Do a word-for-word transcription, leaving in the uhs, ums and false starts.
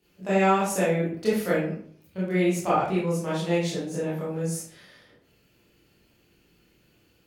they are so different and really spark people's imaginations, and everyone was